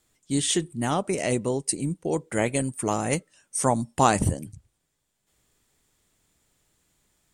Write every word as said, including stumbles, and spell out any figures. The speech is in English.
You should now be able to import Dragonfly from Python.